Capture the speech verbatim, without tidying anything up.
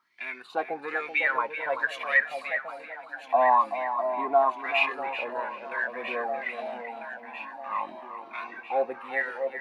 And the second video will be on my Tiger Stripe on Vietnam mission, and then the third video will be um, all the gear.